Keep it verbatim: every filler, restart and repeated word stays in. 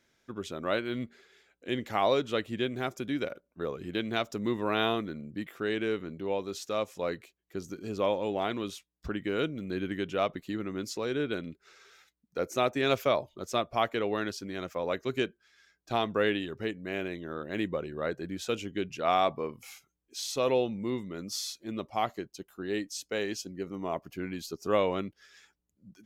one hundred percent, right? And in college, like he didn't have to do that really. He didn't have to move around and be creative and do all this stuff, like because his O line was pretty good and they did a good job of keeping him insulated. And that's not the N F L. That's not pocket awareness in the N F L. Like look at Tom Brady or Peyton Manning or anybody, right? They do such a good job of subtle movements in the pocket to create space and give them opportunities to throw. And